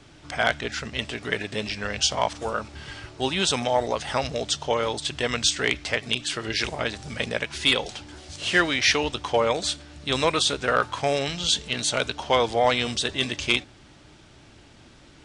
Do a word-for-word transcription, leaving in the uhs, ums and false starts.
package from Integrated Engineering Software. We'll use a model of Helmholtz coils to demonstrate techniques for visualizing the magnetic field. Here we show the coils. You'll notice that there are cones inside the coil volumes that indicate